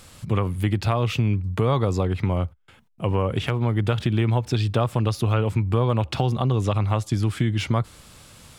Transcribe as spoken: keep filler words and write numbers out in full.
oder vegetarischen Burger, sag ich mal. Aber ich habe immer gedacht, die leben hauptsächlich davon, dass du halt auf dem Burger noch tausend andere Sachen hast, die so viel Geschmack